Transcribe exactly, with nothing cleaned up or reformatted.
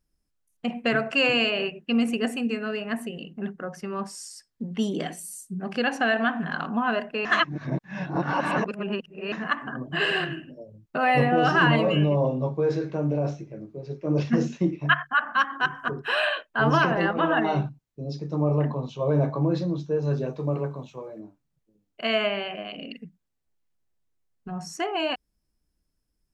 Espero que, que me siga sintiendo bien así en los próximos días. No quiero saber más nada. Vamos a ver qué pasa. No puede Bueno, ser, no, Jaime. no, no puede ser tan drástica, no puede ser tan drástica. Vamos Tienes que a ver, vamos a ver. tomarla, tienes que tomarla con su avena. ¿Cómo dicen ustedes allá tomarla con su avena? Eh, no sé,